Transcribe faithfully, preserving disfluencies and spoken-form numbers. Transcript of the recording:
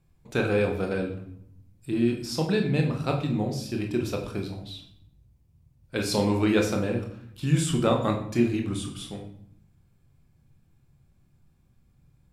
Terreur vers elle, et semblait même rapidement s'irriter de sa présence. Elle s'en ouvrit à sa mère, qui eut soudain un terrible soupçon.